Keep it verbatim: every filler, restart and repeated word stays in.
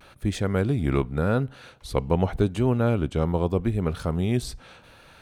في شمالي لبنان صب محتجون لجام غضبهم الخميس